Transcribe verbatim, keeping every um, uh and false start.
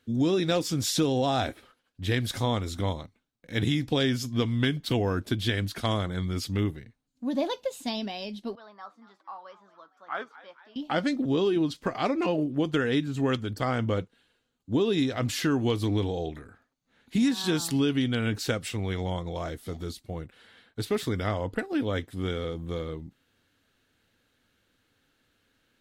Willie Nelson's still alive. James Caan is gone. And he plays the mentor to James Caan in this movie. Were they like the same age, but Willie Nelson just always has looked like he's fifty? I think Willie was, pro- I don't know what their ages were at the time, but Willie, I'm sure, was a little older. He's wow. just living an exceptionally long life at this point, especially now. Apparently, like the, the,